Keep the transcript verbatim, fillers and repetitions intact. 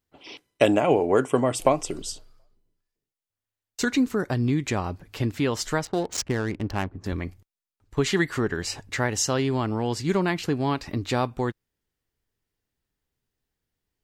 And now a word from our sponsors. Searching for a new job can feel stressful, scary, and time-consuming. Pushy recruiters try to sell you on roles you don't actually want, and job boards